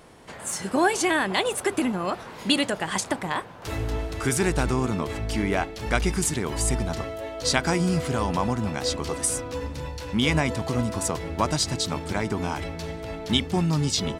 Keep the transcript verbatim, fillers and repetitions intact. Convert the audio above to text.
すごいじゃん。何作ってるの？ビルとか橋とか？崩れた道路の復旧や崖崩れを防ぐなど社会インフラを守るのが仕事です。見えないところにこそ私たちのプライドがある。日本の虹に